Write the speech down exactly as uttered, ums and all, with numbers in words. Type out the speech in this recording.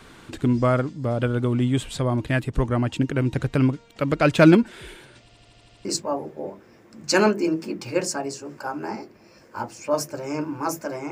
ግንባር ባደረገው ልዩ ስብሰባ ምክንያት የፕሮግራማችንን ቅደም ተከተል መጠበቅ አልቻልንም इस बाबू को जन्मदिन की ढेर सारी शुभकामनाएं आप स्वस्थ रहें मस्त रहें